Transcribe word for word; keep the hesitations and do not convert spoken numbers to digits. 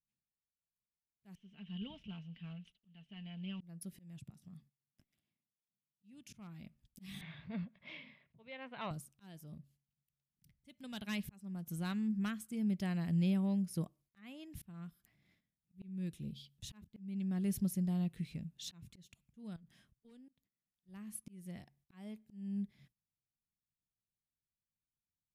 dass du es einfach loslassen kannst und dass deine Ernährung dann so viel mehr Spaß macht. You try. Probier das aus. Also, Tipp Nummer drei, ich fasse nochmal zusammen. Mach's dir mit deiner Ernährung so einfach wie möglich. Schaff dir Minimalismus in deiner Küche. Schaff dir Strukturen. Und lass diese alten